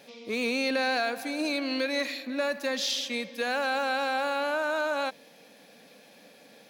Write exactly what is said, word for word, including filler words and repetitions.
إيلافهم رحلة الشتاء